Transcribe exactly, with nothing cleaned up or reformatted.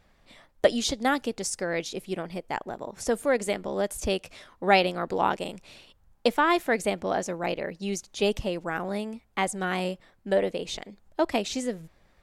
But you should not get discouraged if you don't hit that level. So for example, let's take writing or blogging. If I, for example, as a writer, used J K Rowling as my motivation, okay, she's a